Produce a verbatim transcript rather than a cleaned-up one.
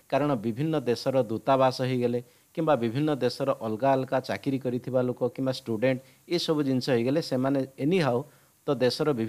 कारण विभिन्न देशर दूतावास हो गले किंबा विभिन्न देशर अलग अलग चाकरी करिथिबा लोक किंबा स्टूडेंट ये सब जिनस हो गले से माने एनी हाउ तो देशर